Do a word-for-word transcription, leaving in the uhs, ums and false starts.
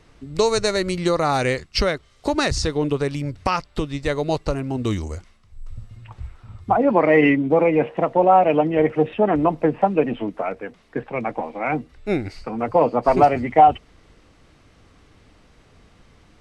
dove deve migliorare? Cioè, com'è secondo te l'impatto di Thiago Motta nel mondo Juve? Ma io vorrei, vorrei estrapolare la mia riflessione non pensando ai risultati, che strana cosa, eh? Mm. Strana cosa, parlare di calcio.